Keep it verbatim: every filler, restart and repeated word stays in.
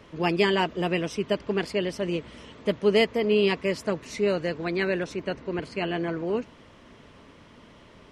guanyar la, la velocitat comercial, és a dir, de poder tenir aquesta opció de guanyar velocitat comercial en el bus,